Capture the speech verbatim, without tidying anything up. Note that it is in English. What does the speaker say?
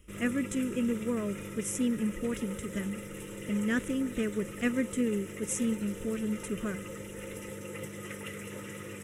ever do in the world would seem important to them, and nothing they would ever do would seem important to her.